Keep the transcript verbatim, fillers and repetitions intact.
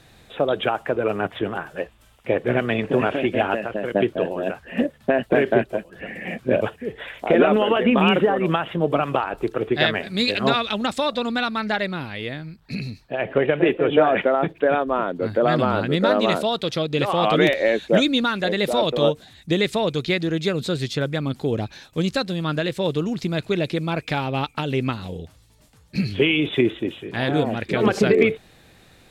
la giacca della nazionale, che è veramente una figata strepitosa, strepitosa. che è la nuova divisa Marco... di Massimo Brambati praticamente. Eh, mi... no? No, una foto non me la mandare mai, eh. Ecco, hai capito? Cioè... No, te la, te la mando, te la eh, mando. No, mi mandi le foto, c'ho delle no, foto. Lui, vabbè, lui mi manda delle stato... foto, delle foto, chiedo in regia, non so se ce l'abbiamo ancora. Ogni tanto mi manda le foto, l'ultima è quella che marcava alle Mao. Sì, sì, sì, sì. Eh, lui ah, ha marcato no, ma ti devi...